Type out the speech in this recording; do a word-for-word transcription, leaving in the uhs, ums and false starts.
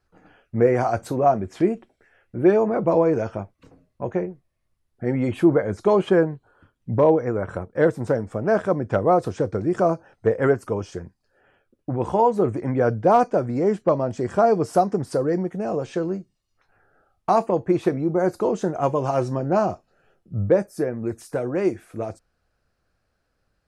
מהאצולה המצרית, ואומר באו אליך, אוקיי? הם ישבו בארץ גושן, באו אליך. ארץ מצרים לפניך, מתרץ או שבט אביך בארץ גושן. ובכל זאת, ואם ידעת ויש בם אנשי חיל ושמתם שרי מקנה על השלי. אף על פי שהם יהיו בארץ גושן, אבל ההזמנה בעצם להצטרף,